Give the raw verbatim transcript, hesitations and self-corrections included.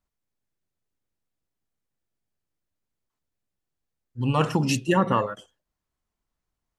Bunlar çok ciddi hatalar.